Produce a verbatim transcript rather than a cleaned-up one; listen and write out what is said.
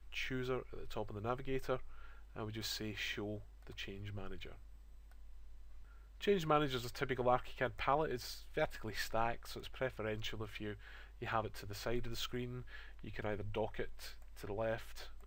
chooser at the top of the navigator, and we just say show the change manager. Change manager is a typical ArchiCAD palette. It's vertically stacked, so it's preferential if you you have it to the side of the screen. You can either dock it to the left